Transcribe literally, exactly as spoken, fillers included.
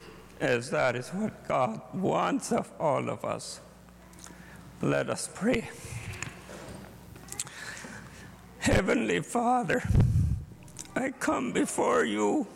as that is what God wants of all of us. Let us pray. Heavenly Father, I come before you